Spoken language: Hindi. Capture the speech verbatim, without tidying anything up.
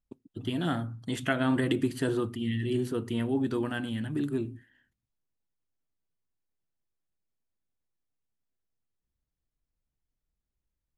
होती है ना, इंस्टाग्राम रेडी पिक्चर्स होती हैं, रील्स होती हैं, वो भी तो बनानी है ना बिल्कुल।